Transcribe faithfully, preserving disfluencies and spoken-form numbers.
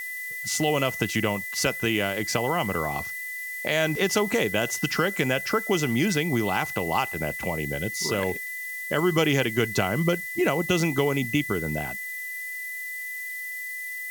slow enough that you don't set the uh, accelerometer off. And it's okay. That's the trick. And that trick was amusing. We laughed a lot in that twenty minutes. Right. So everybody had a good time. But, you know, it doesn't go any deeper than that.